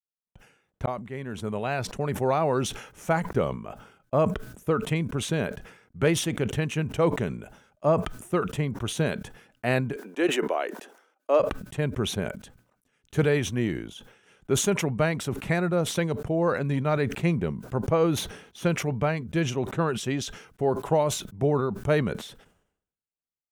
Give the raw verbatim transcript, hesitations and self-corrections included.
Top gainers in the last twenty-four hours, Factom, up thirteen percent. Basic Attention Token, up thirteen percent. And Digibyte, up ten percent. Today's news. The central banks of Canada, Singapore, and the United Kingdom propose central bank digital currencies for cross-border payments.